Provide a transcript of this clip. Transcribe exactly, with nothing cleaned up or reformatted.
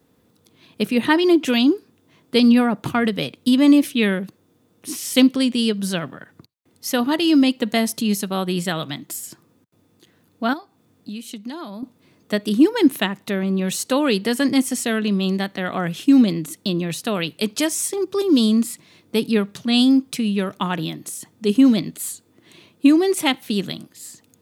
If you're having a dream, then you're a part of it, even if you're simply the observer. So how do you make the best use of all these elements? Well, you should know that the human factor in your story doesn't necessarily mean that there are humans in your story. It just simply means that you're playing to your audience, the humans. Humans have feelings.